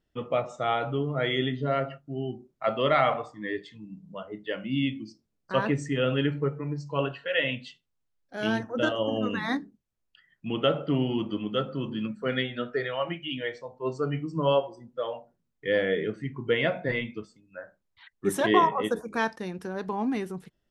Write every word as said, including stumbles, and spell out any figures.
no passado, aí ele já, tipo, adorava, assim, né? Ele tinha uma rede de amigos, só que Ah, esse ano ele foi para uma escola diferente. ah, muda tudo, Então, né? muda tudo, muda tudo. E não foi nem, não tem nenhum amiguinho, aí são todos amigos novos. Então, é, eu fico bem atento, assim, né? Isso é bom você Porque ficar atento, é bom mesmo.